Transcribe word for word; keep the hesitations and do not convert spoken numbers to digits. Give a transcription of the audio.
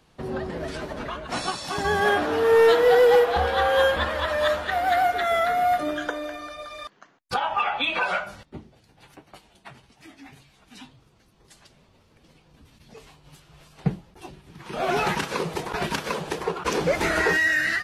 三二一，开始。